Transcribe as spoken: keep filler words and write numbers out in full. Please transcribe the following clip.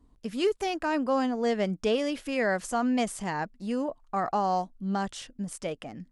If you think I'm going to live in daily fear of some mishap, you are all much mistaken.